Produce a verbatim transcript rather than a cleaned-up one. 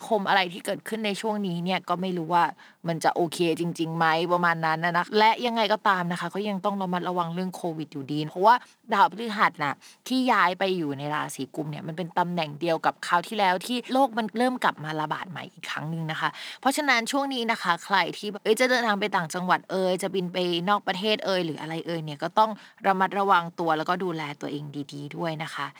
คมอะไรที่เกิดขึ้นในช่วงนี้เนี่ยก็ไม่รู้ว่ามันจะโอเคจริงๆไหมประมาณนั้นนะและยังไงก็ตามนะคะก็ยังต้องระมัดระวังเรื่องโควิดอยู่ดีเพราะว่าดาวพฤหัสน่ะที่ย้ายไปอยู่ในราศีกุมเนี่ยมันเป็นตำแหน่งเดียวกับคราวที่แล้วที่โรคมันเริ่มกลับมาระบาดใหม่อีกครั้งนึงนะคะเพราะฉะนั้นช่วงนี้นะคะใครที่เอ้ยจะเดินทางไปต่างจังหวัดเอ่ยจะบินไปนอกประเทศเอ่ยหรืออะไรเอ่ยเนี่ยก็ต้องระมัดระวังตัวแล้วก็ดูแลตัวเองดีๆด้วยนะคะ